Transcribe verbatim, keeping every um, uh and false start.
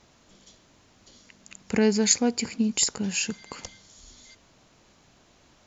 произошла техническая ошибка